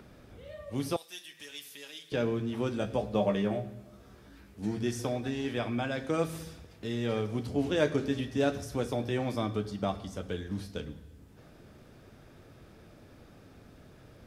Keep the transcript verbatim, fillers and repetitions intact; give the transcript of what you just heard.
Vous sortez du périphérique au niveau de la porte d'Orléans, vous descendez vers Malakoff et euh, vous trouverez à côté du théâtre soixante et onze un petit bar qui s'appelle Loustalou.